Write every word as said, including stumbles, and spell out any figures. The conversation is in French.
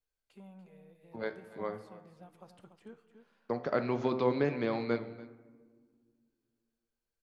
et la Ouais, ouais. défense et les infrastructures. Donc un nouveau domaine, mais en même,